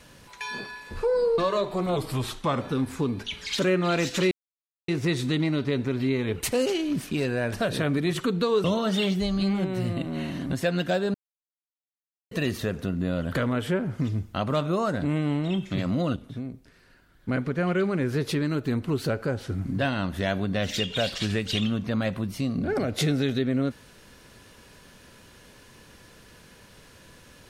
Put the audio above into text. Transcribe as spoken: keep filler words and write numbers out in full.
Norocul nostru spart în fund. Trenul are treizeci de minute întârziere. Ce-i fier? Așa am venit și cu douăzeci de minute. Mm. Înseamnă că avem trei sferturi de oră. Cam așa? Aproape o oră. Mm. E mult. Mai puteam rămâne zece minute în plus acasă. Da, am fi avut de așteptat cu zece minute mai puțin. Da, la cincizeci de minute.